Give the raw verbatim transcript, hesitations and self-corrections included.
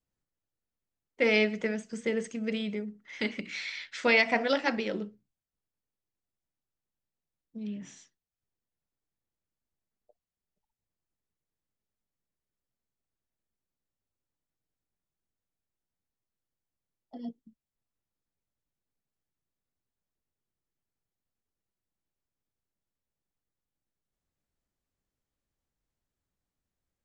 Teve, teve as pulseiras que brilham. Foi a Camila Cabello. Isso.